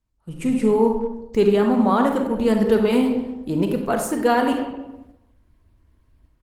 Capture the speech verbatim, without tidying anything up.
ஐயோ, தெரியாம மாலுக்கு கூட்டியாந்துட்டோமே, இன்னைக்கு பர்ஸு காலி.